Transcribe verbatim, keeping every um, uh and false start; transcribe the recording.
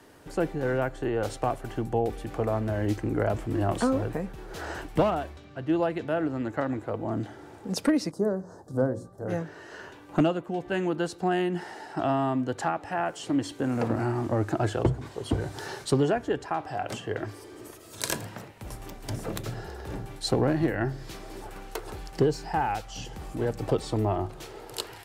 Looks like there's actually a spot for two bolts you put on there you can grab from the outside. Oh, okay. But I do like it better than the Carbon Cub one. It's pretty secure. Very secure. Yeah. Another cool thing with this plane, um, the top hatch, let me spin it around, or actually I'll come closer here. So there's actually a top hatch here. So right here, this hatch, we have to put some uh,